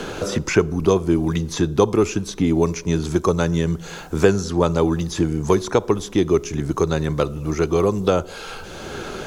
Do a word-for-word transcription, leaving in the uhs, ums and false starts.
Przebudowy ulicy Dobroszyckiej łącznie z wykonaniem węzła na ulicy Wojska Polskiego, czyli wykonaniem bardzo dużego ronda.